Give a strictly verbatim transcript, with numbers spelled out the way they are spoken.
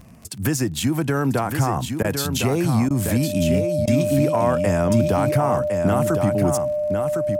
Visit Juvederm dot com. That's J U V E D E R M dot com. Not for people with... Not for people.